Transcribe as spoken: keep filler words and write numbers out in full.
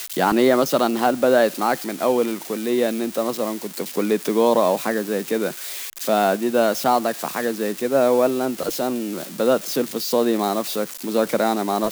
يعني هي مثلا هل بدأت معاك من اول الكلية ان انت مثلا كنت في كلية تجارة او حاجة زي كده، فدي ده ساعدك في حاجة زي كده، ولا انت عشان بدأت سيلف ستادي مع نفسك، مذاكرة يعني مع نفسك؟